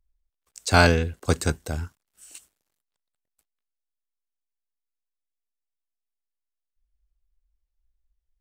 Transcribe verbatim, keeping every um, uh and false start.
잘 버텼다.